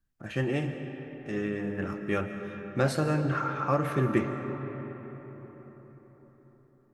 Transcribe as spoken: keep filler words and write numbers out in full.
عشان إيه؟ آه نلعب يلا. مثلا حرف الب.